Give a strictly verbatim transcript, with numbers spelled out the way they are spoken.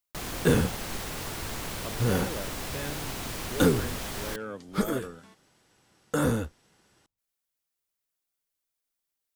Apply a thin, four-inch layer of water